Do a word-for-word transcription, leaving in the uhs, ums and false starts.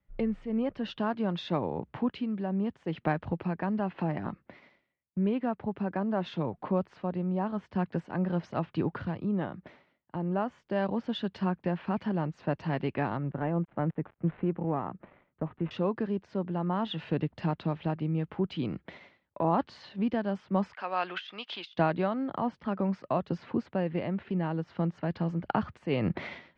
Inszenierte Stadionshow, Putin blamiert sich bei Propagandafeier. Mega-Propagandashow kurz vor dem Jahrestag des Angriffs auf die Ukraine. Anlass der russische Tag der Vaterlandsverteidiger am dreiundzwanzigsten Februar. Doch die Show geriet zur Blamage für Diktator Wladimir Putin. Ort wieder das Moskauer Luschniki-Stadion, Austragungsort des Fußball-W M-Finales von zweitausendachtzehn.